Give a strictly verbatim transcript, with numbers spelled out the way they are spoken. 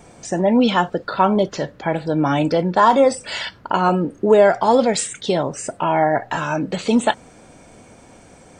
And then we have the cognitive part of the mind, and that is um, where all of our skills are, um, the things that